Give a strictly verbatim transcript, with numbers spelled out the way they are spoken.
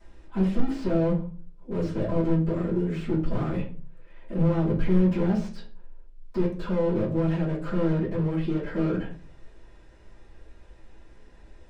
"I think so," was the elder brother's reply, and while the pair dressed, Dick told of what had occurred and what he had heard.